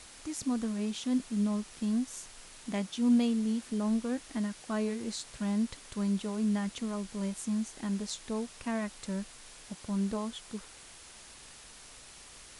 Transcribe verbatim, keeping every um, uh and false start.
Practice moderation in all things, that you may live longer and acquire strength to enjoy natural blessings and bestow character upon those to